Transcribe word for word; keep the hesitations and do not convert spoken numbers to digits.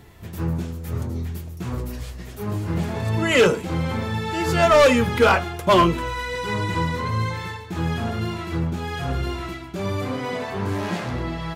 Really? Is that all you've got, punk?